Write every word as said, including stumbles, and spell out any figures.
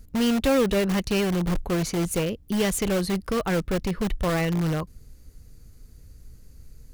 মিণ্টৰ উদয় ভাটিয়াই অনুভৱ কৰিছিল যে ই আছিল অযোগ্য আৰু প্ৰতিশোধ পৰায়ণমূলক।